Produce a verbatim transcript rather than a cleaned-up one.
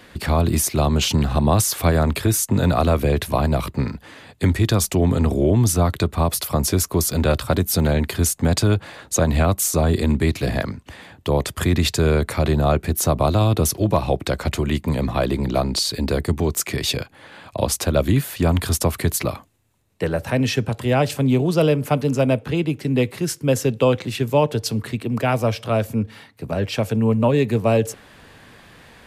radikal-islamischen Hamas feiern Christen in aller Welt Weihnachten. Im Petersdom in Rom sagte Papst Franziskus in der traditionellen Christmette, sein Herz sei in Bethlehem. Dort predigte Kardinal Pizzaballa, das Oberhaupt der Katholiken im Heiligen Land, in der Geburtskirche. Aus Tel Aviv Jan-Christoph Kitzler. Der lateinische Patriarch von Jerusalem fand in seiner Predigt in der Christmesse deutliche Worte zum Krieg im Gazastreifen. Gewalt schaffe nur neue Gewalt.